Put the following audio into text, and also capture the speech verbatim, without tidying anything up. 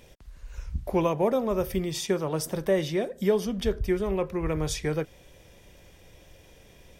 Col·labora en la definició de l'estratègia i els objectius en la programació de